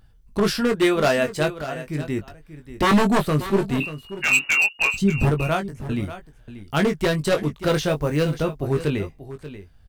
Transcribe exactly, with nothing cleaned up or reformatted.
कृष्णदेवरायाच्या कारकिर्दीत तेलुगू संस्कृती ची भरभराट झाली आणि त्यांच्या उत्कर्षापर्यंत पोहोचले।